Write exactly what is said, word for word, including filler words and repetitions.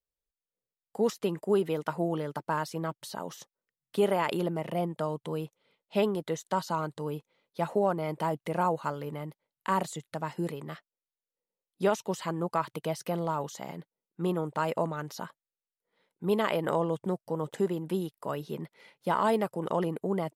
Kustin kuivilta huulilta pääsi napsaus. Kireä ilme rentoutui, hengitys tasaantui ja huoneen täytti rauhallinen, ärsyttävä hyrinä. Joskus hän nukahti kesken lauseen, minun tai omansa. Minä en ollut nukkunut hyvin viikkoihin, ja aina kun olin unetta,